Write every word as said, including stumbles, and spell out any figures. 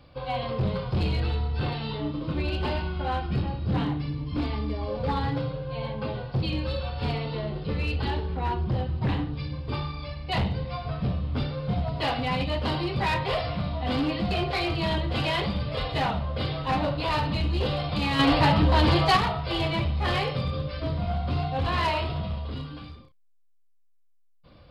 and a two, and a three across the front, and a one, and a two, and a three across the front. Good. So now you got something to practice. I don't need to get crazy on this again. So I hope you have a good week and have some fun with that. See you next time. Bye-bye.